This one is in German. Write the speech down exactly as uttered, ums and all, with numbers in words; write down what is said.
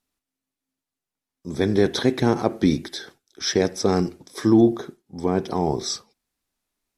Wenn der Trecker abbiegt, schert sein Pflug weit aus.